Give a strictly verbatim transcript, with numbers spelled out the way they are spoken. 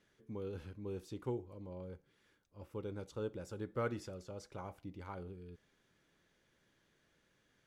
mod, mod F C K om at, at få den her tredjeplads, og det bør de så altså også klare, fordi de har jo